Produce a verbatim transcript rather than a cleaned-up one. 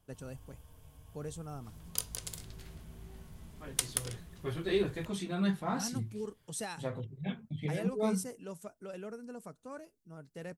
la echó después. Por eso nada más. Vale, eso, por eso te digo, es que cocinar no es fácil. Ah, no, por, o sea, o sea cocinar, cocinar hay algo que dice, lo, lo, el orden de los factores no altera